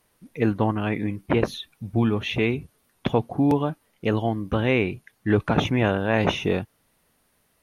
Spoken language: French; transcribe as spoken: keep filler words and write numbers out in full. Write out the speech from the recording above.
Elle donnerait une pièce boulochée trop court, elle rendrait le cachemire rêche.